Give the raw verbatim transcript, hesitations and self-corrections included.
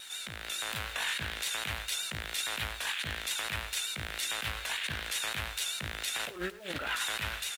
Colunga.